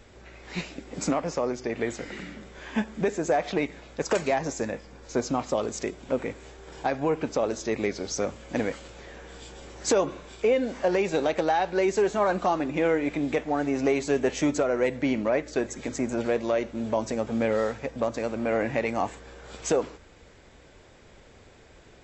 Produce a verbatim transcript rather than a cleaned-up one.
It's not a solid state laser. This is actually, it's got gases in it, so it's not solid state. Okay, I've worked with solid state lasers, so anyway. So in a laser, like a lab laser, it's not uncommon. Here you can get one of these lasers that shoots out a red beam, right? So it's, you can see this red light and bouncing out the mirror, bouncing out the mirror and heading off. So